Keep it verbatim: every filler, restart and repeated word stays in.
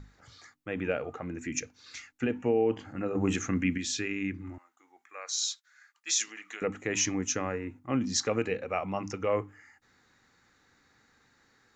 maybe that will come in the future. Flipboard, another widget from B B C, Google Plus. This is a really good application, which I only discovered it about a month ago.